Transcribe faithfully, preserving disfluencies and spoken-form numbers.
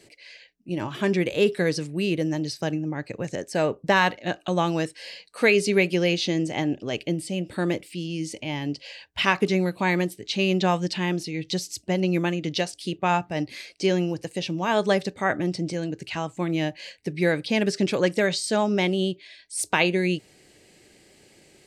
you know, one hundred acres of weed and then just flooding the market with it. So that, uh, along with crazy regulations and like insane permit fees and packaging requirements that change all the time. So you're just spending your money to just keep up, and dealing with the Fish and Wildlife Department and dealing with the California, the Bureau of Cannabis Control. Like there are so many spidery